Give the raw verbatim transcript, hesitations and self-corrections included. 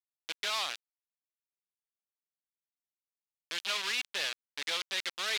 But John, there's no reason to go take a break